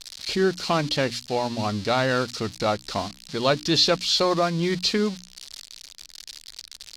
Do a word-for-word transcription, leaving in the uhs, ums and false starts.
Secure contact form on guy r cook dot com. If you like this episode on YouTube,